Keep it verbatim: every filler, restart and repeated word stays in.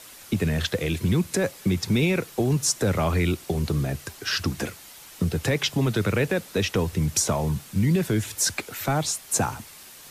In den nächsten elf Minuten mit mir und der Rahel und dem Matt Studer. Und der Text, wo wir darüber reden, der steht im Psalm neunundfünfzig, Vers zehn.